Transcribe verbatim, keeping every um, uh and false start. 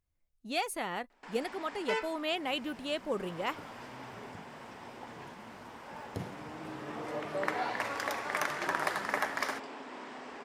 ஏன் சார் எனக்கு மட்டும் எப்பவுமே நைட் டியூட்டியே போடுறீங்க?